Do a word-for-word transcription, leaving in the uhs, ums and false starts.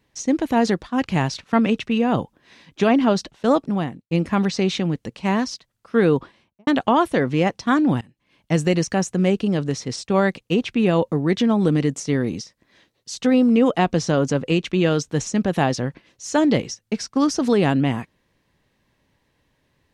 Sympathizer podcast from H B O. Join host Philip Nguyen in conversation with the cast, crew, and author Viet Thanh Nguyen as they discuss the making of this historic H B O original limited series. Stream new episodes of H B O's The Sympathizer Sundays exclusively on Mac.